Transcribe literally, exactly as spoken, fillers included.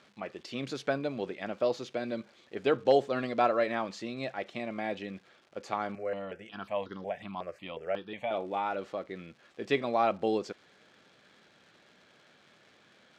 Might the team suspend him? Will the N F L suspend him? If they're both learning about it right now and seeing it, I can't imagine a time where the N F L is going to let him on the field, right? They've had a lot of fucking, they've taken a lot of bullets.